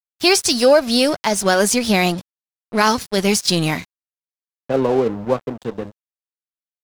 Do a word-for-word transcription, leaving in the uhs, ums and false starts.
Here's to your view as well as your hearing. Ralph Withers, Junior Hello and welcome to the